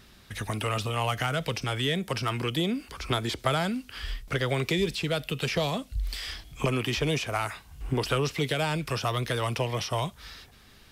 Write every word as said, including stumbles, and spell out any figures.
Perquè quan tu no has de donar la cara pots anar dient, pots anar embrutint, pots anar disparant, perquè quan quedi arxivat tot això, la notícia no hi serà. Vostès ho explicaran, però saben que llavors el ressò